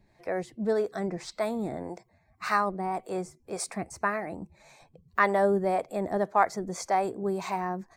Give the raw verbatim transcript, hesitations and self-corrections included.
really understand how that is, is transpiring. I know that in other parts of the state we have